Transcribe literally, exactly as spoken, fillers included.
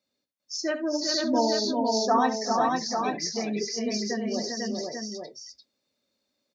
Several small sites exist in West.